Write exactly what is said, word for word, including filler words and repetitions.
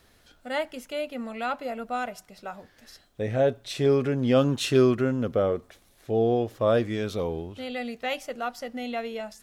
Rääkis keegi mulle abielupaarist, kes lahutas. They had children, young children, about four, five years old. Neil olid väiksed lapsed nelja-viie aastased.